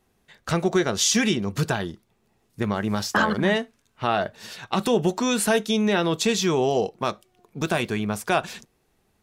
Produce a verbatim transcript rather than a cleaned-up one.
韓国映画のシュリーの舞台でもありましたよね。はい。あと僕最近ねあのチェジュを、まあ、舞台といいますか